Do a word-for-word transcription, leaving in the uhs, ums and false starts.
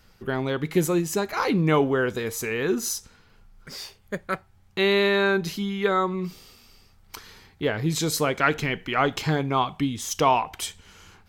ground lair because he's like, I know where this is. Yeah. And he, um, yeah, he's just like, I can't be, I cannot be stopped.